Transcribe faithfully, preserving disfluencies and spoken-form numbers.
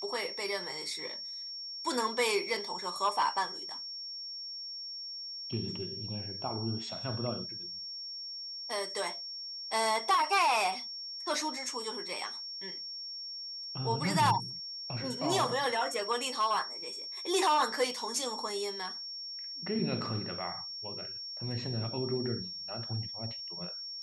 不会被认为是不能被认同是合法伴侣的。对对对，应该是大陆就想象不到有这个东西。呃，对，呃，大概特殊之处就是这样。嗯，呃、我不知道你你你有没有了解过立陶宛的这些？立陶宛可以同性婚姻吗？这应该可以的吧？我感觉他们现在欧洲这种男同女同还挺多的。